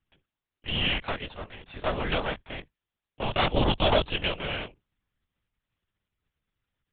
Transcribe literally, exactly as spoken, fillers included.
비에 가기 전에 지상 훈련할 때 너나무로 떨어지면은